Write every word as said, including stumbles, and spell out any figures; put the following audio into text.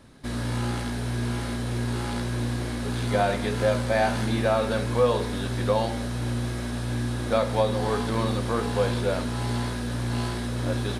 But you got to get that fat meat out of them quills, because if you don't, duck wasn't worth doing in the first place then. That's just